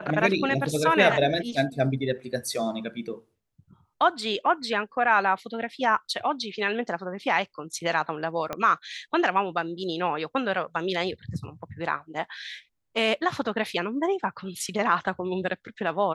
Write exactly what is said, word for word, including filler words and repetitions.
per Magari alcune la fotografia ha persone veramente il anche ambiti di applicazione, capito? Oggi, oggi ancora la fotografia, cioè oggi finalmente la fotografia è considerata un lavoro, ma quando eravamo bambini noi, o quando ero bambina io, perché sono un po' più grande, eh, la fotografia non veniva considerata come un vero e proprio lavoro.